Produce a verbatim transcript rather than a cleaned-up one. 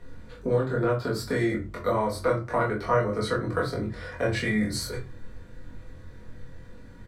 warned her not to stay, uh, spend private time with a certain person, and she's